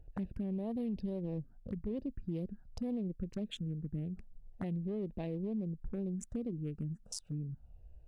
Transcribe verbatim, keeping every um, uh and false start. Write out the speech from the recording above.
After another interval, a bird appeared, turning the projection in the bank, and rowed by a woman pulling steadily against the stream.